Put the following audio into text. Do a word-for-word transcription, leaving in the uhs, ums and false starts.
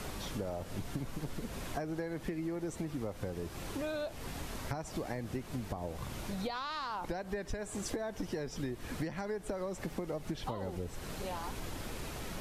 Schlafen. Also deine Periode ist nicht überfällig? Nö. Hast du einen dicken Bauch? Ja. Dann der Test ist fertig, Ashley. Wir haben jetzt herausgefunden, ob du schwanger oh. bist. Ja.